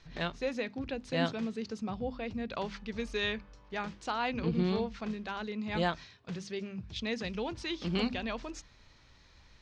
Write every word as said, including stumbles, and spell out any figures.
ja. sehr, sehr guter Zins, ja. wenn man sich das mal hochrechnet auf gewisse ja, Zahlen irgendwo mhm. von den Darlehen her. Ja. Und deswegen, Schnellsein lohnt sich, mhm. kommt gerne auf uns.